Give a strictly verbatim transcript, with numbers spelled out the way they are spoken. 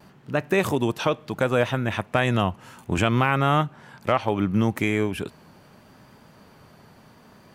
بدك تاخد وتحط وكذا يا حني حطينا وجمعنا راحوا بالبنوكي وش...